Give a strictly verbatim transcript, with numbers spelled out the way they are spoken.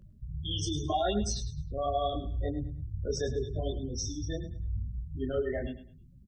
easy to find. Um, and as I said, at this point in the season, you know you're going to be